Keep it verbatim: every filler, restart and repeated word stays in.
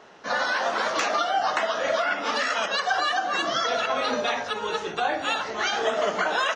Going back towards the boat.